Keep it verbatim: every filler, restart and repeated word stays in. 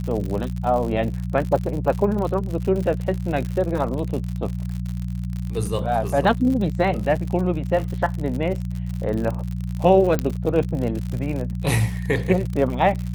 وناس اه يعني فانت انت كل ما تروح للدكتور انت بتحس انك بترجع لنقطه الصفر. بالظبط ف- فده بالظبط كله بيساهم ده في كله بيساهم في شحن الناس اللي هو الدكتور ابن الذين ده. مشكلتي معاه